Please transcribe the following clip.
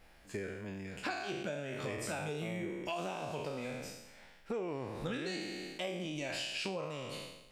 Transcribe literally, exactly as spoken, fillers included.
Cél mennyire? Hát éppen még hat számjegyű az állapota miatt. Na mindegy, egy négyes, sor négy.